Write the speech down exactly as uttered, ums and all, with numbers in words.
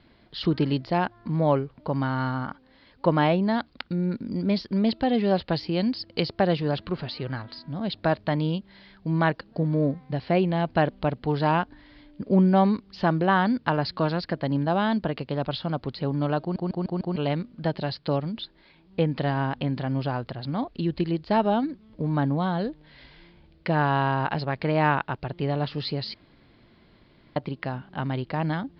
s'utilitza molt com a, com a eina, més, més per ajudar els pacients, és per ajudar els professionals, no? És per tenir un marc comú de feina, per, per posar un nom semblant a les coses que tenim davant, perquè aquella persona potser no la parlem de trastorns entre, entre nosaltres, no? I utilitzàvem un manual que es va crear a partir de l'Associació Psiquiàtrica Americana,